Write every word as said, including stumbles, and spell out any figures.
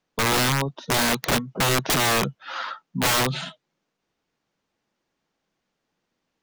about the temperature, boss?